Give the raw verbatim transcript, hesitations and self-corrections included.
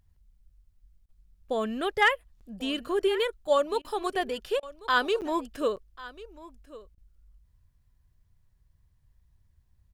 পণ্যটার দীর্ঘদিনের কর্মক্ষমতা দেখে আমি মুগ্ধ।